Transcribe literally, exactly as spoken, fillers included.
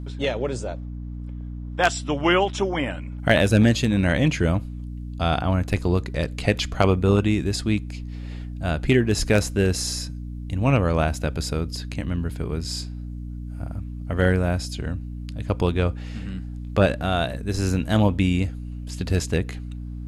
Yeah, what is that? That's the will to win. All right, as I mentioned in our intro, uh, I want to take a look at catch probability this week. Uh, Peter discussed this in one of our last episodes. Can't remember if it was uh, our very last or a couple ago. Mm-hmm. But uh, this is an M L B statistic.